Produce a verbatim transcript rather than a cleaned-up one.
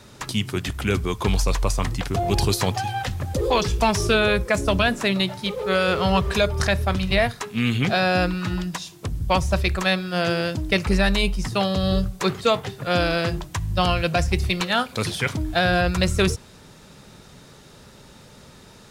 L'équipe du club, comment ça se passe un petit peu, votre ressenti? Oh, je pense que euh, Castor Brand, c'est une équipe, euh, un club très familière. Mm-hmm. Euh, je pense que ça fait quand même euh, quelques années qu'ils sont au top euh, dans le basket féminin. Ça, c'est sûr. Euh, mais c'est aussi